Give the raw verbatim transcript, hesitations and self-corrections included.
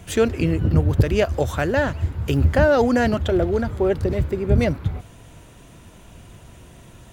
Y nos gustaría, ojalá, en cada una de nuestras lagunas poder tener este equipamiento.